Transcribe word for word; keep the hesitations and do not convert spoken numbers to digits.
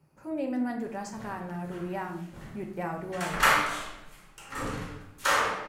พรุ่งนี้มันวันหยุดราชการนะรู้ยังหยุดยาวด้วย